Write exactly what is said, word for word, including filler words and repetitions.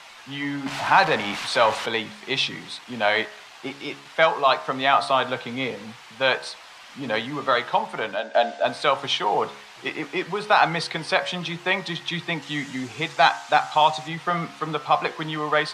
you had any self-belief issues. You know, it, it felt like from the outside looking in that, you know, you were very confident and, and, and self-assured. It, it, it, was that a misconception, do you think? Do, do you think you, you hid that, that part of you from, from the public when you were racing?